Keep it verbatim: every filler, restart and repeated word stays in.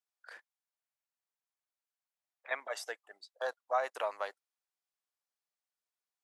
En başta gittiğimiz. Evet, White Run, White.